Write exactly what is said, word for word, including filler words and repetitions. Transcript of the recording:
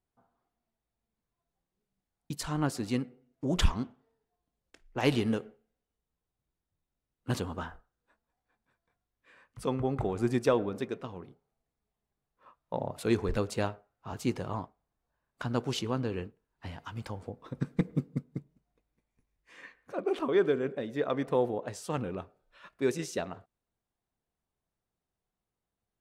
一刹那时间无常来临了，那怎么办？中峰果师就教我们这个道理。哦，所以回到家啊，记得啊、哦，看到不喜欢的人，哎呀，阿弥陀佛；看到讨厌的人，哎，一句阿弥陀佛，哎，算了啦，不要去想了。